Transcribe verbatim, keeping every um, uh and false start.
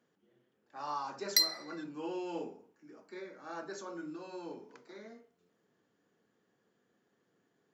Ah, just want to know. Okay. Ah, just want to know. Okay.